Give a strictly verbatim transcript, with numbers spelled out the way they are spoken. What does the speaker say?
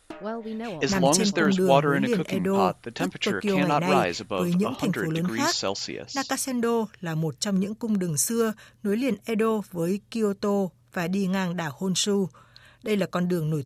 Well, we know as long as there is water in a cooking pot, the temperature cannot rise above one hundred degrees Celsius. Nakasendo là một trong những cung đường xưa nối liền Edo với Kyoto và đi ngang đảo Honshu. Đây là con đường nổi